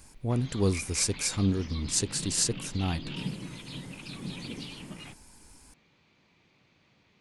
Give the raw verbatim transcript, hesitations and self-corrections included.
When it was the six hundred sixty-sixth night,